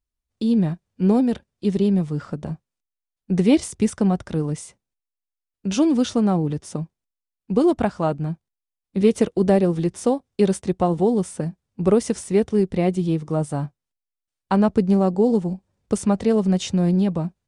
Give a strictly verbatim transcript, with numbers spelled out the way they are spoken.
Имя, номер и время выхода. Дверь списком открылась. Джун вышла на улицу. Было прохладно. Ветер ударил в лицо и растрепал волосы, бросив светлые пряди ей в глаза. Она подняла голову, посмотрела в ночное небо,